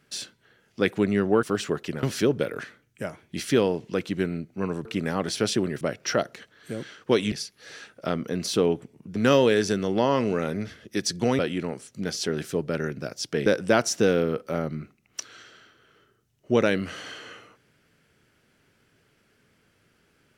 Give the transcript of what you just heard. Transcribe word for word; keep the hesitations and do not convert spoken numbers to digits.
Like when you're work, first working out, you don't feel better. Yeah. You feel like you've been run over working out, especially when you're by a truck. Yep. What you, um, and so no is in the long run, it's going, but you don't necessarily feel better in that space. That, that's the, um, what I'm,